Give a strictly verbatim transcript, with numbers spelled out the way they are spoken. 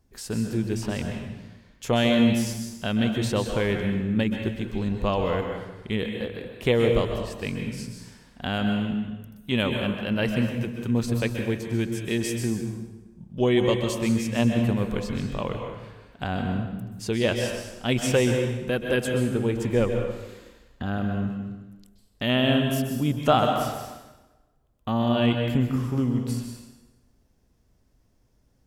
and do the same. Try and uh, make yourself heard and make the people in power uh, care about these things. Um, you know, and, and I think that the most effective way to do it is to worry about those things and become a person in power. Um, so yes, I say that that's really the way to go. Um, and with that, I conclude